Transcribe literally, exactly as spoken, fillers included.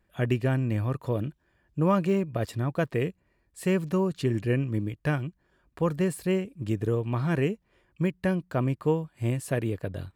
ᱟᱹᱰᱤᱜᱟᱱ ᱱᱮᱦᱚᱨ ᱠᱷᱚᱱ ᱱᱚᱣᱟᱜᱮ ᱵᱟᱪᱷᱱᱟᱣ ᱠᱟᱛᱮ ᱥᱮᱵᱷ ᱫᱟ ᱪᱤᱞᱰᱨᱮᱱ ᱢᱤᱢᱤᱫᱴᱟᱝ ᱯᱚᱨᱫᱮᱥ ᱨᱮ ᱜᱤᱫᱽᱨᱟᱹ ᱢᱟᱦᱟ ᱨᱮ ᱢᱤᱫᱴᱟᱝ ᱠᱟᱹᱢᱤ ᱠᱚ ᱦᱮᱸ ᱥᱟᱹᱨᱤ ᱟᱠᱟᱫᱟ ᱾